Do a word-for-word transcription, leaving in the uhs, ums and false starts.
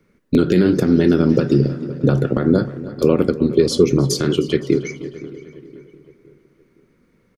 No tenen cap mena d'empatia, d'altra banda, a l'hora de complir els seus malsans objectius.